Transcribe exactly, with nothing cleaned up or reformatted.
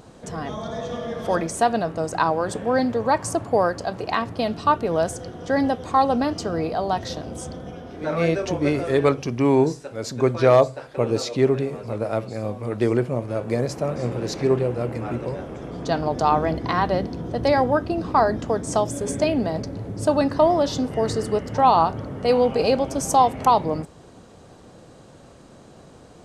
Time. forty-seven of those hours were in direct support of the Afghan populace during the parliamentary elections. We need to be able to do a good job for the security, for the uh, for development of the Afghanistan, and for the security of the Afghan people. General Darin added that they are working hard towards self-sustainment, so when coalition forces withdraw, they will be able to solve problems.